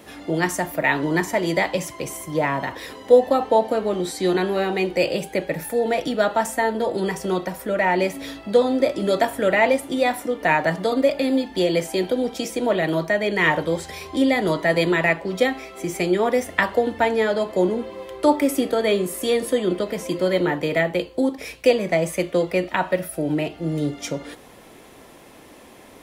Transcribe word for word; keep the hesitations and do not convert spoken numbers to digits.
un azafrán, una salida especiada. Poco a poco evoluciona nuevamente este perfume y va pasando unas notas florales, donde, notas florales y afrutadas, donde en mi piel le siento muchísimo la nota de nardos y la nota de maracuyá. Sí, señores, acompañado con un toquecito de incienso y un toquecito de madera de oud que le da ese toque a perfume nicho.